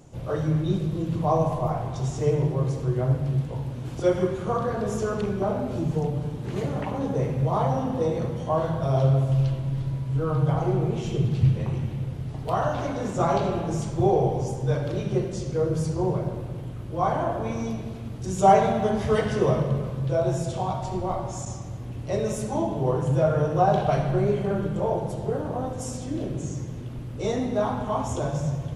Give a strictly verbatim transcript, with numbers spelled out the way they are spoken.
are uniquely qualified to say what works for young people. So if your program is serving young people, where are they? Why aren't they a part of your evaluation committee? Why aren't they designing the schools that we get to go to school in? Why aren't we designing the curriculum that is taught to us? And the school boards that are led by gray-haired adults, where are the students in that process